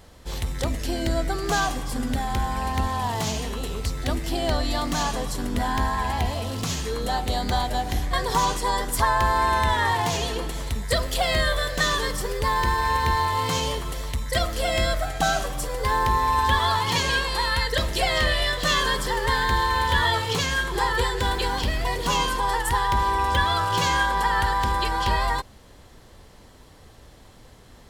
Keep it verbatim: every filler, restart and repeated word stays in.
Don't kill the mother tonight. Don't kill your mother tonight. Love your mother and hold her tight. Don't kill the mother tonight. Don't kill the mother tonight. Don't kill your mother tonight. Love your mother and hold her tight. Don't kill her. You can't.